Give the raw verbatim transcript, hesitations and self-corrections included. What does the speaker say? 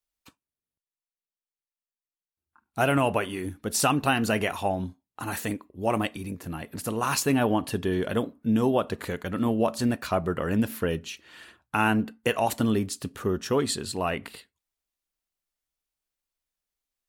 I don't know about you, but sometimes I get home and I think, what am I eating tonight? And it's the last thing I want to do. I don't know what to cook. I don't know what's in the cupboard or in the fridge. And it often leads to poor choices like